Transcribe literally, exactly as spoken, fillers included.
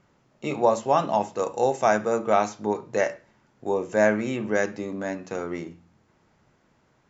It was one of the old fibreglass boat that were very rudimentary